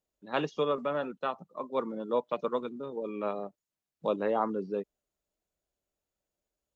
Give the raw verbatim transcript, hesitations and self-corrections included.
هل السولار بانل بتاعتك اكبر من اللي هو بتاعت الراجل ده، ولا ولا هي عامله ازاي؟